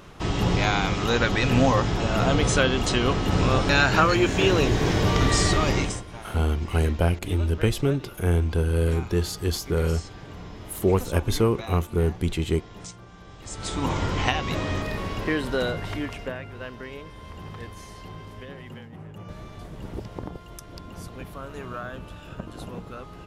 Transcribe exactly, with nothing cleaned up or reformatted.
Yeah, I'm a little bit more. Yeah, I'm excited too. Well, yeah, how are you feeling? I'm so excited. Um, I am back in the basement, and uh, this is the fourth episode of the B J J. It's too heavy. Here's the huge bag that I'm bringing. It's very, very heavy. So we finally arrived. I just woke up.